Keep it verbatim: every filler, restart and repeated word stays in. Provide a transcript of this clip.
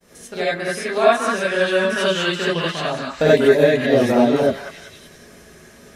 Jakby sytuacja zagrażająca życiu do czadu. Tak, jak